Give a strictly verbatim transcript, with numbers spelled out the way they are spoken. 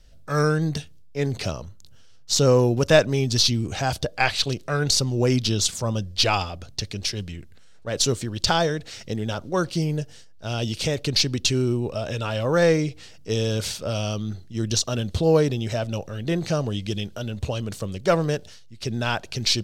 earned income. So what that means is you have to actually earn some wages from a job to contribute, right? So if you're retired and you're not working, uh, you can't contribute to uh, an I R A. If um, you're just unemployed and you have no earned income, or you're getting unemployment from the government, you cannot contrib-